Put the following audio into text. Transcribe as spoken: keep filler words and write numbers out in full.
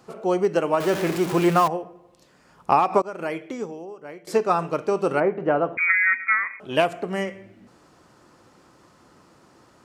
कोई भी दरवाज़ा खिड़की खुली ना हो। आप अगर राइटी हो, राइट से काम करते हो तो राइट ज़्यादा, लेफ्ट में